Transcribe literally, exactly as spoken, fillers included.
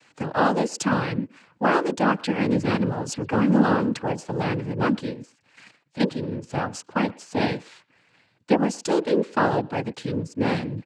that all this time, while the doctor and his animals were going along towards the land of the monkeys, thinking themselves quite safe, they were still being followed by the king's men,